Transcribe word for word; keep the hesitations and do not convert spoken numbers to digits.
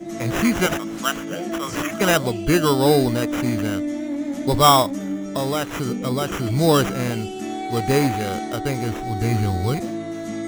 and she's just a freshman, so she can have a bigger role next season without Alexis, Alexis Morris and LaDasia. I think it's LaDasia Williams.